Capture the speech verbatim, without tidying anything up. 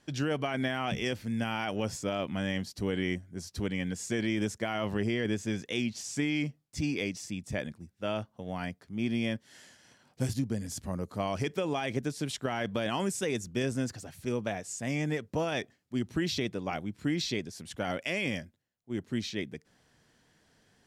The drill by now. If not, what's up? My name's Twitty. This is Twitty in the City. This guy over here, this is H C, T H C technically, the Hawaiian comedian. Let's do business protocol. Hit the like, hit the subscribe button. I only say it's business because I feel bad saying it, but we appreciate the like. We appreciate the subscribe, and we appreciate the...